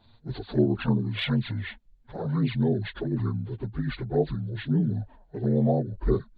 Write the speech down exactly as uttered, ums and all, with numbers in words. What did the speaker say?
with a full return of his senses, Tarhain's nose told him that the beast above him was Numa of the Lamau pit.